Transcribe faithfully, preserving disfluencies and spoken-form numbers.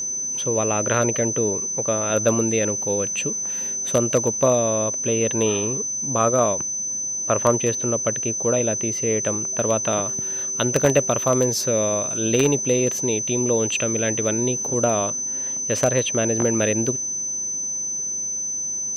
So వాళ్ళ ఆగ్రహానికంటూ ఒక అర్థం ఉంది అనుకోవచ్చు. సో అంత గొప్ప ప్లేయర్ని బాగా పర్ఫామ్ చేస్తున్నప్పటికీ కూడా ఇలా తీసేయటం, తర్వాత అంతకంటే పర్ఫార్మెన్స్ లేని ప్లేయర్స్ని టీంలో ఉంచడం, ఇలాంటివన్నీ కూడా ఎస్ఆర్హెచ్ మేనేజ్మెంట్ మరి ఎందుకు